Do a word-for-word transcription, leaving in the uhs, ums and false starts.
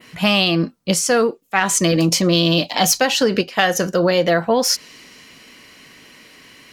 pain is so fascinating to me, especially because of the way their whole